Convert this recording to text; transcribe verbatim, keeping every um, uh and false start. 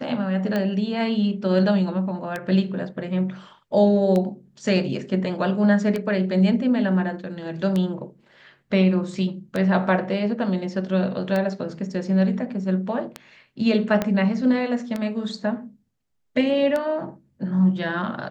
sé, me voy a tirar el día y todo el domingo me pongo a ver películas, por ejemplo, o series, que tengo alguna serie por ahí pendiente y me la maratoneo el domingo. Pero sí, pues aparte de eso también es otro, otra de las cosas que estoy haciendo ahorita, que es el pole. Y el patinaje es una de las que me gusta, pero no, ya